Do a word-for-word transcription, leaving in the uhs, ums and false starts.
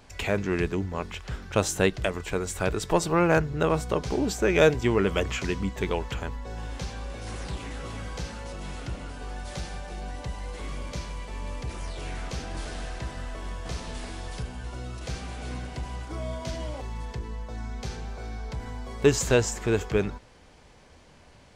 can't really do much. Just take every trend as tight as possible and never stop boosting, and you will eventually beat the gold time. This test could have been